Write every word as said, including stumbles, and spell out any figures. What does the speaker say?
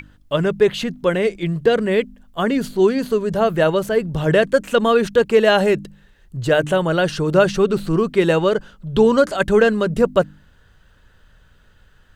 अनपेक्षितपणे इंटरनेट आणि सोयीसुविधा व्यावसायिक भाड्यातच समाविष्ट केल्या आहेत, ज्याचा मला शोधाशोध सुरू केल्यावर दोनच आठवड्यांमध्ये पत्ता